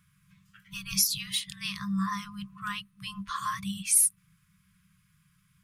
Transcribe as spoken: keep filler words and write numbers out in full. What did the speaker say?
It is usually aligned with right-wing parties.